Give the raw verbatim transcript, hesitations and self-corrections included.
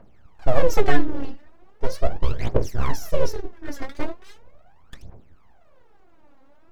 Coincidentally, this will be his last season as a